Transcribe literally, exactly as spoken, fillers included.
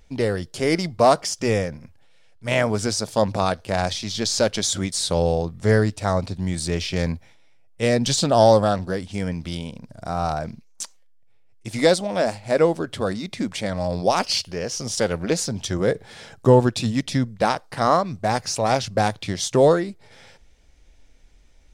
Katie Buxton. Man, was this a fun podcast. She's just such a sweet soul, very talented musician, and just an all-around great human being. Uh, if you guys want to head over to our YouTube channel and watch this instead of listen to it, go over to youtube.com backslash back to your story.